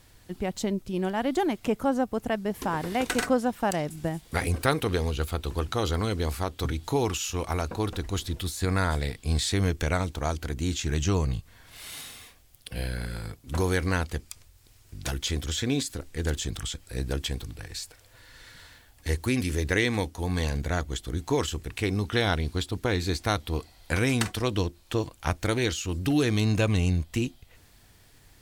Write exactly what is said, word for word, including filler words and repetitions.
il Piacentino, la regione che cosa potrebbe fare? Lei che cosa farebbe? Ma intanto abbiamo già fatto qualcosa. Noi abbiamo fatto ricorso alla Corte Costituzionale insieme peraltro a altre dieci regioni eh, governate dal centro-sinistra e dal centro e dal centro-destra, e quindi vedremo come andrà questo ricorso, perché il nucleare in questo paese è stato reintrodotto attraverso due emendamenti